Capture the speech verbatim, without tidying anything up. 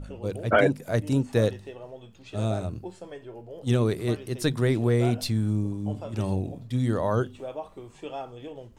But I think I think that um, you know it, it's a great way to you know do your art